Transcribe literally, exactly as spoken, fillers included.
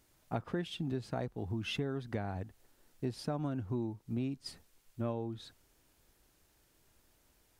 A Christian disciple who shares God is someone who meets, knows,